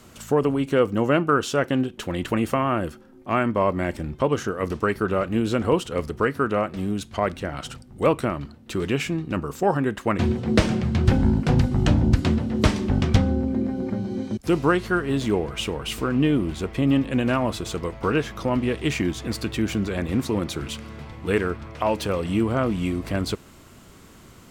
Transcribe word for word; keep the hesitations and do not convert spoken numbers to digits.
For the week of November second, twenty twenty-five, I'm Bob Mackin, publisher of The Breaker dot news and host of The Breaker dot news podcast. Welcome to edition number four hundred twenty. The Breaker is your source for news, opinion, and analysis about British Columbia issues, institutions, and influencers. Later, I'll tell you how you can support.